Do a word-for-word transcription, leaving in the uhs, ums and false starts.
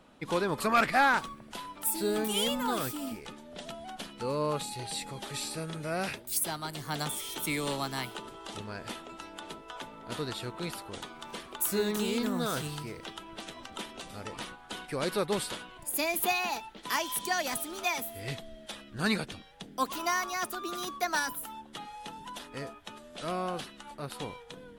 ここでもクソ丸か。次の日。どうして遅刻したんだ。貴様に話す必要はない。お前後で職員室来い。次の日。あれ今日あいつはどうした。先生、あいつ今日休みです。え、何があった。沖縄に遊びに行ってます。え、ああ、そう。